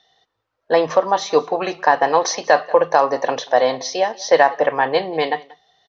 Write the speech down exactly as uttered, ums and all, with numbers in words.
La informació publicada en el citat portal de transparència serà permanentment actualitzada.